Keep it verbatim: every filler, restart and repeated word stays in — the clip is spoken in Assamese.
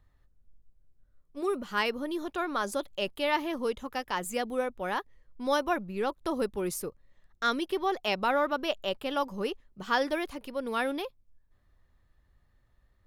মোৰ ভাই ভনীহঁতৰ মাজত একেৰাহে হৈ থকা কাজিয়াবোৰৰ পৰা মই বৰ বিৰক্ত হৈ পৰিছোঁ। আমি কেৱল এবাৰৰ বাবে একেলগ হৈ ভালদৰে থাকিব নোৱাৰোঁনে?